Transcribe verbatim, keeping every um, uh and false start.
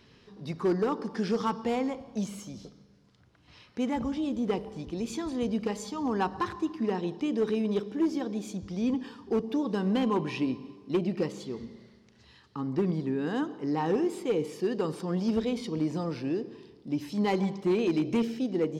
du colloque que je rappelle ici. Pédagogie et didactique. Les sciences de l'éducation ont la particularité de réunir plusieurs disciplines autour d'un même objet, l'éducation. En deux mille un, l'A E C S E, dans son livret sur les enjeux, les finalités et les défis de la